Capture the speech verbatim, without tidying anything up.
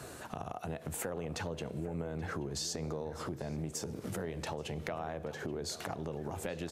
uh, a fairly intelligent woman who is single, who then meets a very intelligent guy, but who has got little rough edges.